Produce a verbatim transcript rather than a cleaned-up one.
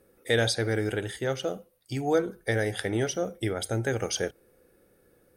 Era severo y religioso, Ewell era ingenioso y bastante grosero.